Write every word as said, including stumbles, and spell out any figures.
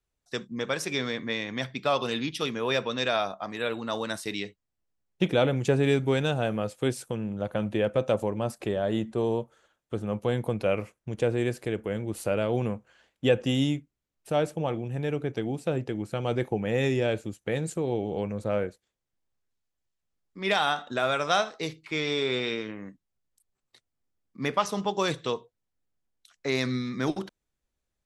te, me parece que me, me- me has picado con el bicho y me voy a poner a, a mirar alguna buena serie. Sí, claro, hay muchas series buenas, además pues con la cantidad de plataformas que hay y todo, pues uno puede encontrar muchas series que le pueden gustar a uno. ¿Y a ti, sabes como algún género que te gusta? ¿Si te gusta más de comedia, de suspenso o, o no sabes? Mirá, la verdad es que me pasa un poco esto. Eh, me gusta